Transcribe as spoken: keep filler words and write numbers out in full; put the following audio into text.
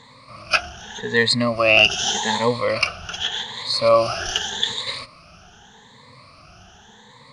because there's no way I can get that over. So